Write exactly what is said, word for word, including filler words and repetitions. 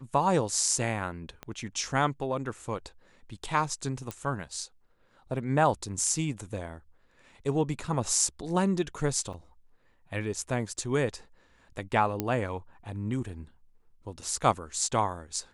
vile sand, which you trample underfoot, be cast into the furnace. Let it melt and seethe there. It will become a splendid crystal, and it is thanks to it that Galileo and Newton will discover stars.